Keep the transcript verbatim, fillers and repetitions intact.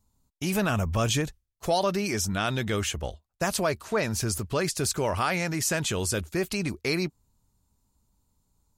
Even on a budget, quality is non-negotiable. That's why Quince is the place to score high-end essentials at fifty to eighty